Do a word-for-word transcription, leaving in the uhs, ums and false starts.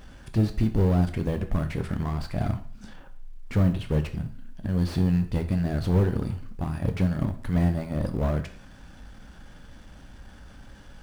His people, after their departure from Moscow, joined his regiment, and was soon taken as orderly by a general commanding a large